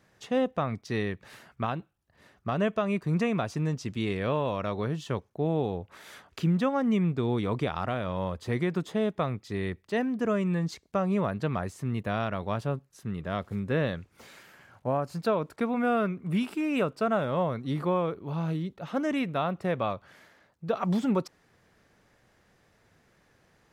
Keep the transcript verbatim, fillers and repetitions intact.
최빵집 만 마늘빵이 굉장히 맛있는 집이에요 라고 해주셨고, 김정아 님도 여기 알아요. 제게도 최애빵집 잼 들어있는 식빵이 완전 맛있습니다 라고 하셨습니다. 근데 와 진짜 어떻게 보면 위기였잖아요. 이거 와 이 하늘이 나한테 막 나 무슨 뭐